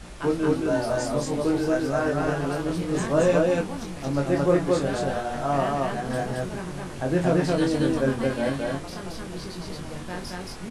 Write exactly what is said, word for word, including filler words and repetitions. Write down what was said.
كل صغير اما تكبر كل اه اه هتفهم